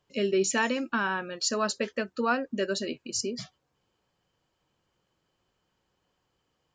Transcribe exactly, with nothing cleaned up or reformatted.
el deixàrem amb el seu aspecte actual de dos edificis.